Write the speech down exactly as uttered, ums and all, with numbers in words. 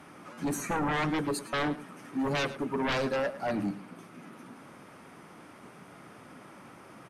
If you want a discount, you have to provide an I D.